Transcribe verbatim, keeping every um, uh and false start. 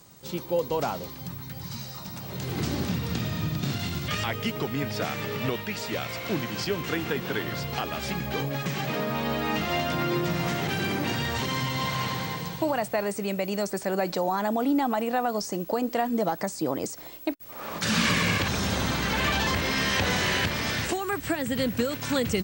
Chico Dorado. Aquí comienza Noticias Univisión treinta y tres a las cinco. Muy buenas tardes y bienvenidos. Les saluda Joana Molina. Mari Rábago se encuentra de vacaciones. Former President Bill Clinton